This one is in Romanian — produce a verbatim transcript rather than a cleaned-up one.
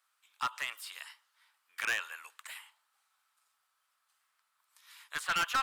Atenție! Grele lupte. Însă în acea